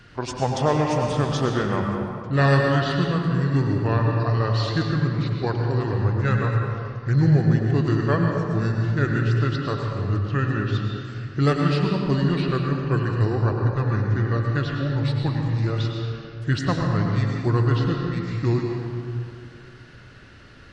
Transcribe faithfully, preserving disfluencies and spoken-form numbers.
Responsables Asunción Serena. La agresión ha tenido lugar a las siete menos cuarto de la mañana en un momento de gran afluencia en esta estación de trenes. El agresor ha podido ser neutralizado rápidamente gracias a unos policías que estaban allí fuera de servicio